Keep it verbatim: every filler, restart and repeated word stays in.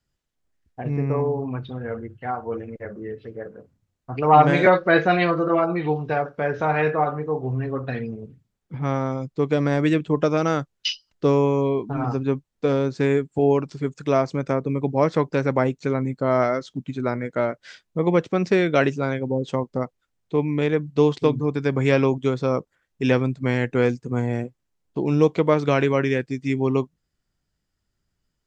ऐसे तो हम्म। मचो अभी क्या बोलेंगे अभी ऐसे कहते हैं। मतलब आदमी के मैं पास पैसा नहीं होता तो आदमी घूमता है, अब पैसा है तो आदमी को घूमने को टाइम नहीं है। हाँ, तो क्या मैं भी जब छोटा था ना, तो मतलब हाँ जब अ, से फोर्थ फिफ्थ क्लास में था, तो मेरे को बहुत शौक था ऐसा बाइक चलाने का, स्कूटी चलाने का। मेरे को बचपन से गाड़ी चलाने का बहुत शौक था। तो मेरे दोस्त लोग होते थे, भैया लोग जो ऐसा इलेवेंथ में है, ट्वेल्थ में है, तो उन लोग के पास गाड़ी वाड़ी रहती थी। वो लोग